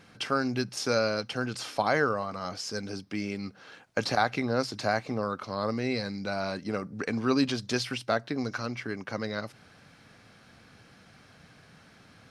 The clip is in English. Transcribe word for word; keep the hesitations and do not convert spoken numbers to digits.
turned its uh, turned its fire on us and has been attacking us, attacking our economy, and uh, you know, and really just disrespecting the country and coming after.